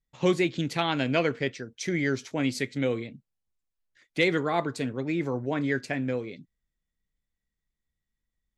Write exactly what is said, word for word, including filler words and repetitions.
Jose Quintana, another pitcher, two years, twenty-six million dollars. David Robertson, reliever, one year, ten million dollars.